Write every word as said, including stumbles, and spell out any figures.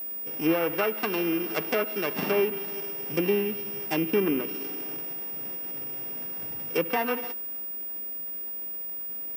We are welcoming a person of faith, belief, and humanness. A promise